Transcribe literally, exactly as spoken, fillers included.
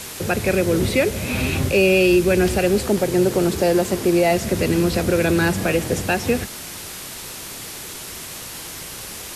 Parque Revolución eh, y bueno, estaremos compartiendo con ustedes las actividades que tenemos ya programadas para este espacio.